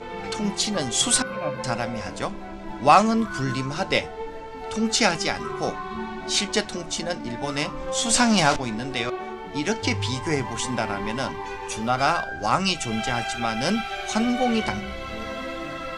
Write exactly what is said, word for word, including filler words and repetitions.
통치는 수상이라는 사람이 하죠. 왕은 군림하되 통치하지 않고 실제 통치는 일본의 수상이 하고 있는데요. 이렇게 비교해 보신다라면은 주나라 왕이 존재하지만은 환공이 당